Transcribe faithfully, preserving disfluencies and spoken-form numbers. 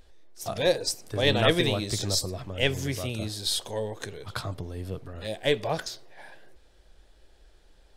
It's the uh, best. But you know, everything like is just, everything is just skyrocketed. I can't believe it, bro. Yeah, eight bucks.